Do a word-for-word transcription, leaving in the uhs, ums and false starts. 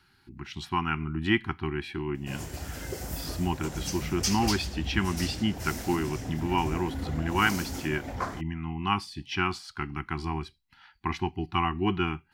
Большинство, наверное, людей, которые сегодня смотрят и слушают новости, чем объяснить такой вот небывалый рост заболеваемости именно у нас сейчас, когда, казалось, прошло полтора года